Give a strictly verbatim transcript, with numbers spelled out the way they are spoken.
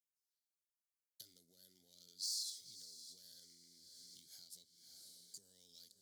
And the when was, you know, when you have a girl like